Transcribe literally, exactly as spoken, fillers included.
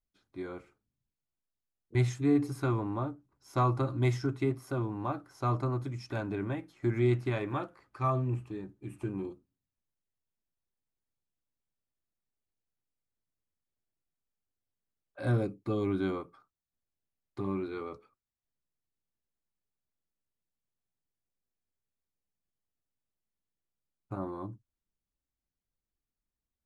diyor. Meşruiyeti savunmak, salta, meşrutiyeti savunmak, saltanatı güçlendirmek, hürriyeti yaymak, kanun üstü- üstünlüğü. Evet, doğru cevap. Doğru cevap. Tamam.